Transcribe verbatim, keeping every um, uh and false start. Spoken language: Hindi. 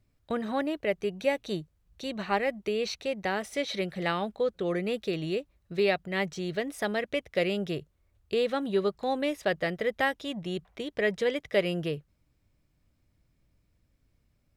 उन्होंने प्रतिज्ञा की, कि भारत देश के दास्य श्रृंखलाओं को तोड़ने के लिए, वे अपना जीवन समर्पित करेंगे, एवं युवकों में स्वतंत्रता की दीप्ति प्रज्वलित करेंगे।